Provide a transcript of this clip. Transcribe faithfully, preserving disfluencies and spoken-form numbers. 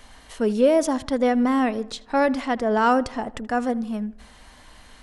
For years after their marriage, Herd had allowed her to govern him.